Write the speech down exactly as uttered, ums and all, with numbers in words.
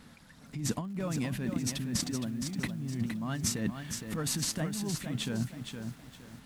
His ongoing effort is to instill a new community mindset for a sustainable future